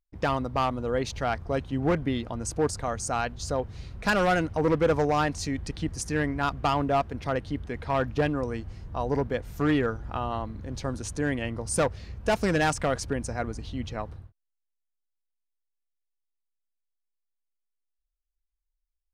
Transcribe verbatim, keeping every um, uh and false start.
down on the bottom of the racetrack like you would be on the sports car side. So kind of running a little bit of a line to, to keep the steering not bound up and try to keep the car generally a little bit freer um, in terms of steering angle. So definitely the NASCAR experience I had was a huge help.